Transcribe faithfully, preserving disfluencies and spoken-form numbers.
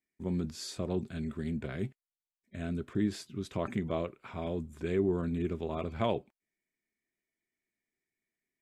them had settled in Green Bay, and the priest was talking about how they were in need of a lot of help.